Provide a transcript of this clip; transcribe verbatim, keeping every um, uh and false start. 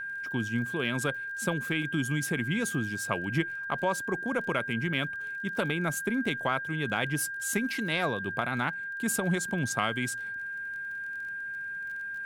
de influenza são feitos nos serviços de saúde após procura por atendimento e também nas trinta e quatro unidades Sentinela do Paraná, que são responsáveis